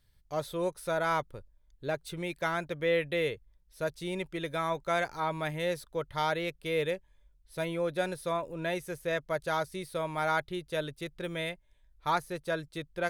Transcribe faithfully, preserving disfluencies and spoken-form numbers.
अशोक सराफ, लक्ष्मीकान्त बेर्डे, सचिन पिलगाँवकर आ महेश कोठारे केर संयोजनसँ उन्नैस सए पचासी सँ मराठी चलचित्रमे हास्य चलचित्रक